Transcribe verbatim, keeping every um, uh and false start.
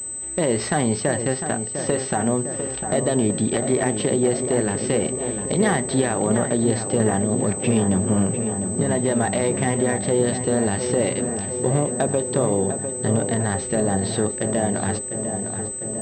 ɛɛsan sɛ sister sister no ɛda no edi ɛde akyɛ ɛyɛ Stella sɛ ɛnyɛ adeɛ a wɔno ɛyɛ Stella no ɔdwen ne ho nyina gyama ɛɛkan de akyɛ ɛyɛ Stella sɛ wo ho ɛbɛtɔ na no ɛna Stella nso ɛda no as